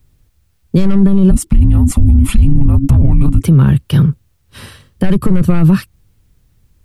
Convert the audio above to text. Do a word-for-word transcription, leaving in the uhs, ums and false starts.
Genom den lilla springan såg hon flingorna dalade till marken. Det hade kunnat vara vackert.